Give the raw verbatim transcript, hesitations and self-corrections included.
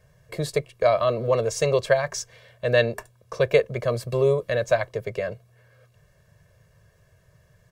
acoustic uh, on one of the single tracks, and then click it, becomes blue, and it's active again.